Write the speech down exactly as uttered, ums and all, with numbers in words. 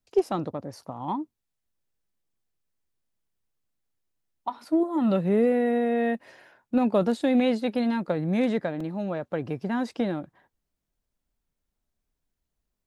キキさんとかですか？あ、そうなんだ。へえ。なんか私のイメージ的になんかミュージカル、日本はやっぱり劇団四季の